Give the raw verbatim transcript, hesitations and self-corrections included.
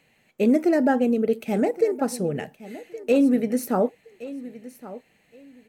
එන්නත ලබා ගැනීමට කැමැත්තෙන් පසු වුණත් එයින් විවිධ සෞඛ්‍ය